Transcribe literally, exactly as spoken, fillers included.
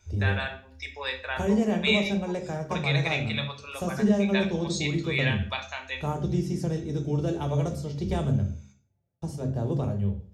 dar algún tipo de trato médico, porque él cree que los otros lo van a necesitar como si estuvieran bastante. കാട്ടുതീ സീസണിൽ ഇത് കൂടുതൽ അപകടം സൃഷ്ടിക്കാമെന്നും ഫസ്ലക്കാവ് പറഞ്ഞു.